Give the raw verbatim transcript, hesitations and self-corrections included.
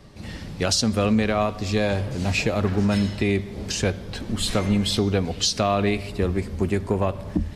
Já jsem velmi rád, že naše argumenty před ústavním soudem obstály. Chtěl bych poděkovat